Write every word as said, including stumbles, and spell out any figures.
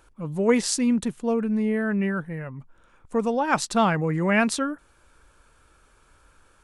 A voice seemed to float in the air near him. "For the last time, will you answer?"